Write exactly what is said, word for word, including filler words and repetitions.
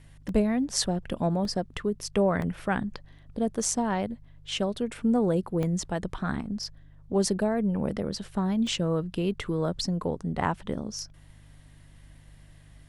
The Baron swept almost up to its door in front, but at the side, sheltered from the lake winds by the pines, was a garden where there was a fine show of gay tulips and golden daffodils.